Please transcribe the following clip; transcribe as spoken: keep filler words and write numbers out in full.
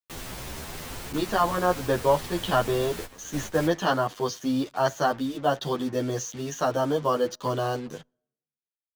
می‌تواند به بافت کبد، سیستم تنفسی، عصبی و تولید مثلی صدمه وارد کنند.